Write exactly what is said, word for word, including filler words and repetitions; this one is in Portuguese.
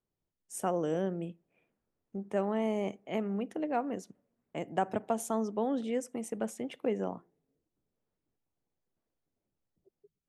salame. Então é, é muito legal mesmo. É, dá pra passar uns bons dias, conhecer bastante coisa lá.